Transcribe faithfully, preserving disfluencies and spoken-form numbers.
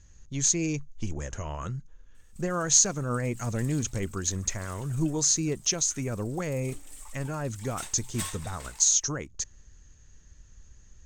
You see," he went on, "there are seven or eight other newspapers in town who will see it just the other way, and I've got to keep the balance straight."